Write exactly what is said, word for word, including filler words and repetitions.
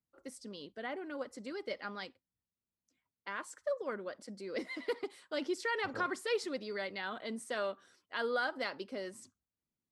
this to me, but I don't know what to do with it. I'm like, ask the Lord what to do with it. Like he's trying to have a conversation with you right now. And so I love that because